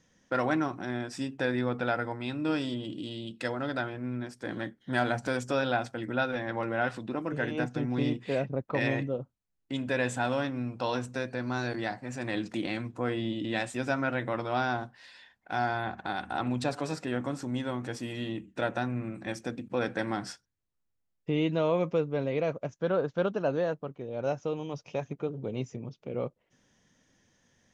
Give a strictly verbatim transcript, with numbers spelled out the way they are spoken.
Pero bueno, eh, sí, te digo, te la recomiendo y, y qué bueno que también este, me, me hablaste de esto de las películas de Volver al Futuro, porque ahorita Sí, estoy sí, sí, muy te las eh, recomiendo. interesado en todo este tema de viajes en el tiempo y, y así, o sea, me recordó a, a, a- a muchas cosas que yo he consumido que sí tratan este tipo de temas. Sí, no, pues me alegra. Espero, espero te las veas porque de verdad son unos clásicos buenísimos, pero